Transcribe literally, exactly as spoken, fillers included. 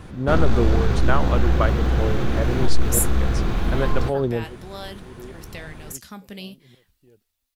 None of the words now uttered by Napoleon had any significance, and that Napoleon... Bad blood, or Theranos Company,